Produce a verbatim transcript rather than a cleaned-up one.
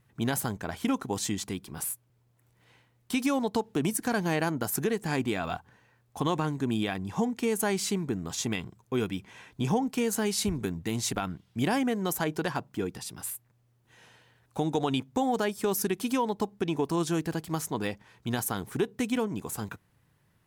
皆さんから広く募集していきます。企業のトップ自らが選んだ優れたアイデアは、この番組や日本経済新聞の紙面および日本経済新聞電子版未来面のサイトで発表いたします。今後も日本を代表する企業のトップにご登場いただきますので、皆さんふるって議論にご参加